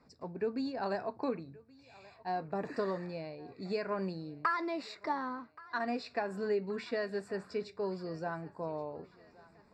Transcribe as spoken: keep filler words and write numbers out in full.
období, ale okolí. Bartoloměj, Jeroným, Aneška. Aneška z Libuše se sestřičkou Zuzankou.